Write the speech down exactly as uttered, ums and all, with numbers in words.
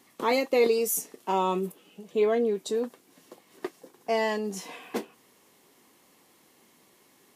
Hi Atelis, um, here on YouTube, and